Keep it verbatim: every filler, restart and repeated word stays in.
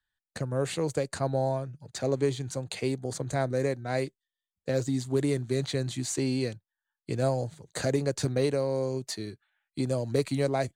commercials that come on, on televisions, on cable, sometime late at night. There's these witty inventions you see and, you know, from cutting a tomato to, you know, making your life